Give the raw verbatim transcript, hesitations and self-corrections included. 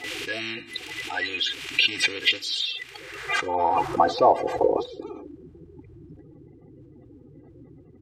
Then I use Keith Richards for myself, of course.